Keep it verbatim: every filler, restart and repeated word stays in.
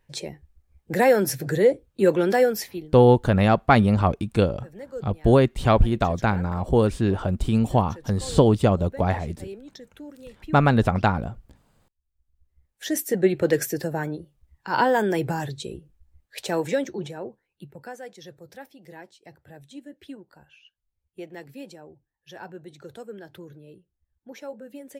grając w gry i oglądając film 都可能要扮演好一个、呃、不会调皮捣蛋啊，或者是很听话很受教的乖孩子。慢慢的长大了， wszyscy byli podekscytowani, a Alan najbardziej. Chciał wziąć udział i pokazać, że potrafi grać jak prawdziwy piłkarz. Jednak wiedział, że aby być gotowym na turniej, musiałby więcej